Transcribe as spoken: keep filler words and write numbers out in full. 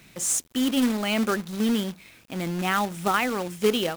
a speeding Lamborghini in a now viral video.